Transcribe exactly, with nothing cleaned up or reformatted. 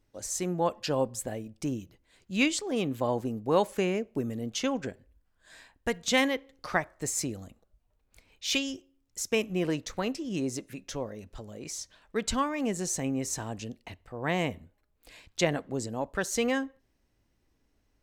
us in what jobs they did, usually involving welfare, women and children. But Janet cracked the ceiling. She spent nearly twenty years at Victoria Police, retiring as a senior sergeant at Prahran. Janet was an opera singer,